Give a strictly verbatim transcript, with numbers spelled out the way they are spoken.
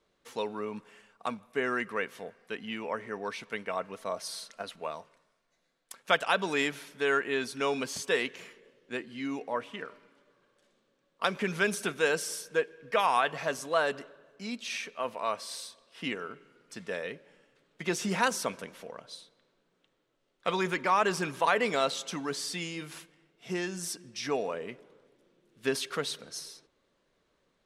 Flow room. I'm very grateful that you are here worshiping God with us as well. In fact, I believe there is no mistake that you are here. I'm convinced of this, that God has led each of us here today because he has something for us. I believe that God is inviting us to receive his joy this Christmas.